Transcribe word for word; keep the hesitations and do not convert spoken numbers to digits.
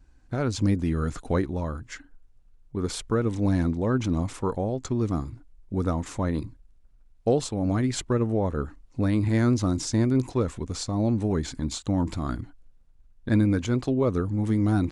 God has made the earth quite large, with a spread of land large enough for all to live on, without fighting. Also a mighty spread of water, laying hands on sand and cliff with a solemn voice in storm time, and in the gentle weather moving men